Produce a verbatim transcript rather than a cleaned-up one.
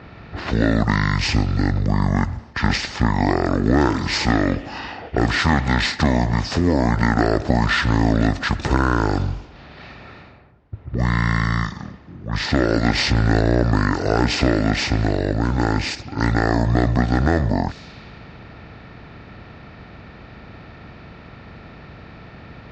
floaties, and then we would just figure out a way. So I've shared this story before. We did Operation Airlift Japan. We we saw the tsunami. I saw the tsunami, and I, and I remember the number.